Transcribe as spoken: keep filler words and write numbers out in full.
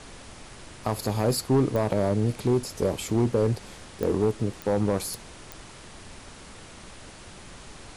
Auf der High School war er ein Mitglied der Schulband der Rhythmic Bombers.